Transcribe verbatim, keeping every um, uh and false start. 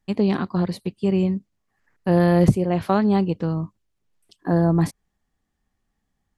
Itu yang aku harus pikirin, eh, si levelnya gitu. Eh, masih